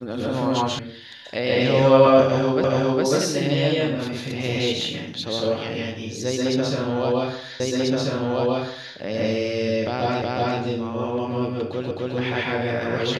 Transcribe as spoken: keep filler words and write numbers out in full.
من من ألفين وعشرة. ألفين وعشرة. آه، هو هو هو ب- هو هو بس بس اللي اللي هي هي ما ما فهمتهاش يعني فهمتهاش يعني بصراحة، بصراحة، يعني يعني ازاي ازاي مثلا مثلا هو هو ازاي مثلا هو آه، بعد آه، بعد بعد بعد ما ما هو هو مر مر بكل بكل بكل حاجة حاجة وحشة